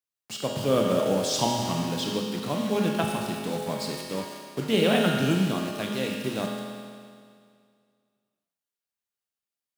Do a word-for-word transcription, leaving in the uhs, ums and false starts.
skal prøve å samhandle så godt vi kan, både defensivt og offensivt. Og, og det er jo en av grunnene, tenker jeg, til at